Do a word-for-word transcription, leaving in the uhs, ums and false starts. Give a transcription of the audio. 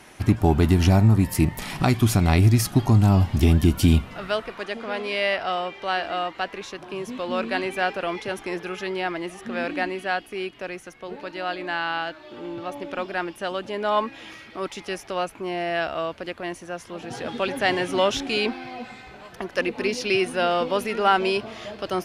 Po obede v Žarnovici. Aj tu sa na ihrisku konal Deň detí. Veľké poďakovanie patrí všetkým spoluorganizátorom, občianskym združeniam a neziskovej organizácii, ktorí sa spolu podielali na vlastne programe celodennom. Určite to vlastne poďakovanie si zaslúži policajné zložky, ktorí prišli s vozidlami, potom